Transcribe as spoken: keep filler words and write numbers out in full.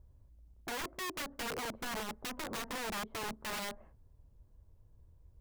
So let's move straight into my second recommendation for